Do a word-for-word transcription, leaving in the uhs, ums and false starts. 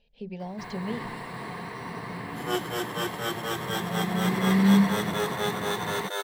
He belongs to me.